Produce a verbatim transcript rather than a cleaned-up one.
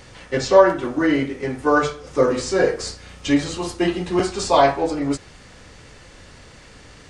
And starting to read in verse thirty-six. Jesus was speaking to his disciples, and he was